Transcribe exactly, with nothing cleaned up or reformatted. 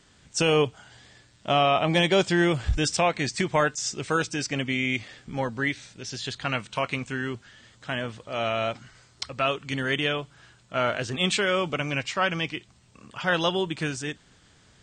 So uh, I'm going to go through, this talk is two parts. The first is going to be more brief. This is just kind of talking through kind of uh, about GNU Radio uh, as an intro, but I'm going to try to make it higher level because it